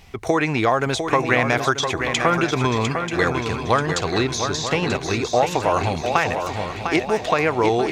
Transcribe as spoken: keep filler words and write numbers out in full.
supporting the Artemis program efforts to return to the moon, where we can learn to live sustainably off of our home planet. It will play a role